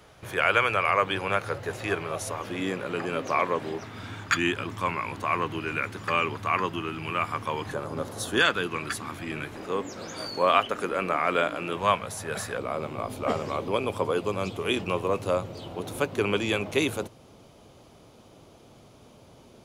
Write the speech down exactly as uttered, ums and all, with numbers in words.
في عالمنا العربي هناك الكثير من الصحفيين الذين تعرضوا للقمع وتعرضوا للاعتقال وتعرضوا للملاحقة، وكان هناك تصفيات أيضا لصحفيين كثر. وأعتقد أن على النظام السياسي العالم في العالم العربي والنخب أيضا أن تعيد نظرتها وتفكر مليا كيف